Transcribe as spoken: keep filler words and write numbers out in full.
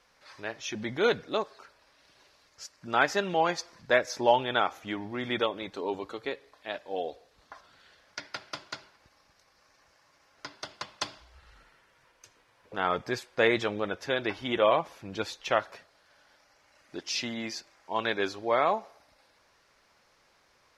That should be good. Look. It's nice and moist. That's long enough. You really don't need to overcook it at all. Now at this stage I'm going to turn the heat off and just chuck the cheese on it as well.